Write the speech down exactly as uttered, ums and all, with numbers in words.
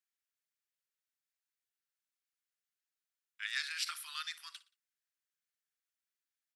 Aí a gente está falando enquanto